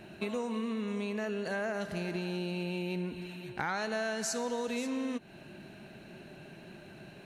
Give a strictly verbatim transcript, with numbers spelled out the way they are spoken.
من الآخرين على سرر